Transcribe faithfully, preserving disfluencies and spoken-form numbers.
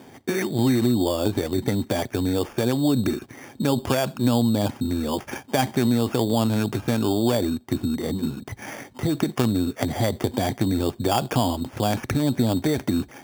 It really was everything Factor Meals said it would be. No prep, no mess meals. Factor Meals are one hundred percent ready to heat and eat. Take it from me and head to factor meals dot com slash Pantheon fifty